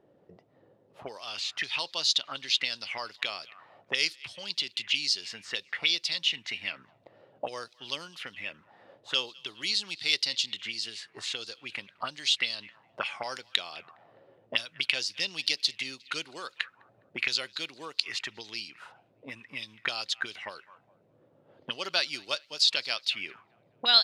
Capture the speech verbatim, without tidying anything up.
for us to help us to understand the heart of God. They've pointed to Jesus and said, pay attention to him or learn from him. So the reason we pay attention to Jesus is so that we can understand the heart of God, uh, because then we get to do good work, because our good work is to believe in, in God's good heart. Now, what about you? What, what stuck out to you? Well,